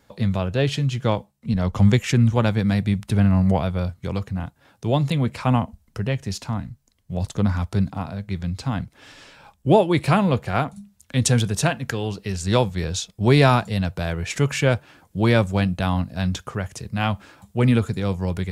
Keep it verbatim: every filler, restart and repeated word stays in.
invalidations, you've got, you know, convictions, whatever it may be, depending on whatever you're looking at. The one thing we cannot predict is time. What's going to happen at a given time. What we can look at in terms of the technicals is the obvious. We are in a bearish structure. We have went down and corrected. Now, when you look at the overall bigger